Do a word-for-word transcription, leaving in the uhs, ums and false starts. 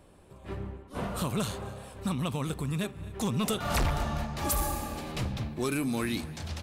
അവളാ നമ്മളെ മോളുടെ കുഞ്ഞിനെ കൊന്നത്. ഒരു മൊഴി